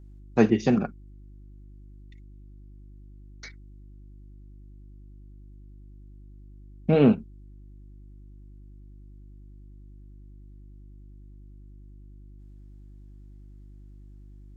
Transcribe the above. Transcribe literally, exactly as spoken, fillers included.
suggestion nggak? Hmm.